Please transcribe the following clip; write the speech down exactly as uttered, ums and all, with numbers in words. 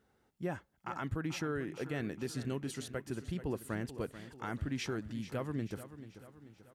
Yeah. I'm pretty sure, again, this is no disrespect to the people of France, but I'm pretty sure the government of